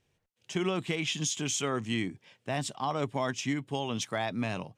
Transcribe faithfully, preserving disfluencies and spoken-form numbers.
Two locations to serve you. That's Auto Parts U-Pull and Scrap Metal.